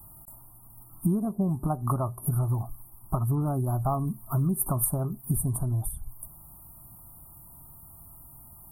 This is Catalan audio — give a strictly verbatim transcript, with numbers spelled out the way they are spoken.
I era com un plat groc i redó, perduda allà dalt enmig del cel i sense més.